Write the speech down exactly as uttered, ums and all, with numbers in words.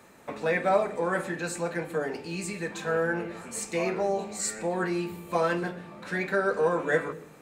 play about, or if you're just looking for an easy to turn, stable, sporty, fun creeker or river.